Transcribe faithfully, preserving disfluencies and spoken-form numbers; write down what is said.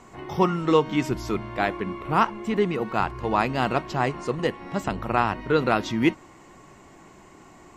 คนโลกีสุดๆกลายเป็นพระที่ได้มีโอกาสถวายงานรับใช้สมเด็จพระสังฆราชเรื่องราวชีวิต